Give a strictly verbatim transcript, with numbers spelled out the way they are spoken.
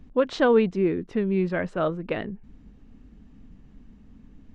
What shall we do to amuse ourselves again?